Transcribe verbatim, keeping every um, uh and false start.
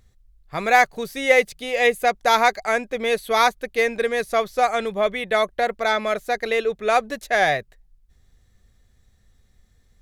हमरा खुशी अछि कि एहि सप्ताहक अन्तमे स्वास्थ्य केन्द्रमे सबसँ अनुभवी डॉक्टर परामर्शक लेल उपलब्ध छथि।